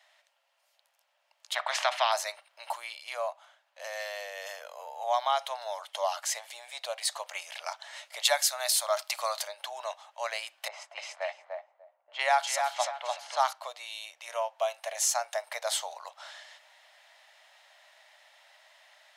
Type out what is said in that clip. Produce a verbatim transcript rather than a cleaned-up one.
c'è questa fase in cui io eh, ho amato molto Axe e vi invito a riscoprirla, che J-Ax non è solo articolo trentuno o le hit estive. J-Ax ha fatto un sacco di, di roba interessante anche da solo.